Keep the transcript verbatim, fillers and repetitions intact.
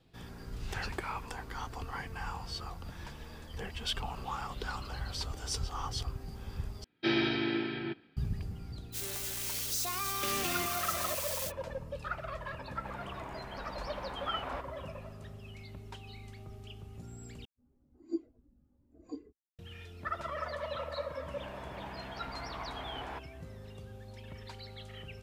They're gobbling, they're gobbling right now, so they're just going wild down there, so this is awesome.